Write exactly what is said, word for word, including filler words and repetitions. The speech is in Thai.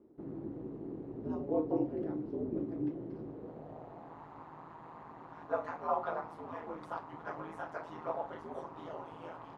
เราก็ต้องพยายามสู้เหมือนกันแล้วถ้าเรากำลังสู้ให้บริษัทอยู่แต่บริษัทจะทีมเราออกไปสู้คนเดียวนี่